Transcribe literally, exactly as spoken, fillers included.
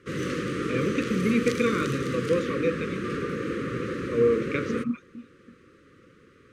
ممكن تديني فكره عن المطبوعه السعوديه الثانيه او الكبسه؟